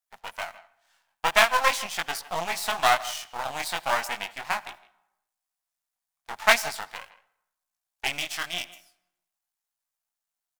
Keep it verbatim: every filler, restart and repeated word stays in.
profound. But that relationship is only so much or only so far as they make you happy. Their prices are good. They meet your needs.